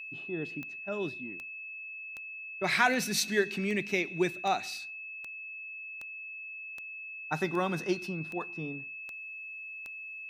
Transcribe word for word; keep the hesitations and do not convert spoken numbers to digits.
He hears, he tells you. So how does the Spirit communicate with us? I think Romans eighteen fourteen